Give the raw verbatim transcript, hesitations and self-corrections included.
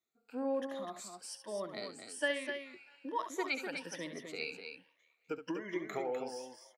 broadcast spawners. So, what's the difference between the two? The brooding calls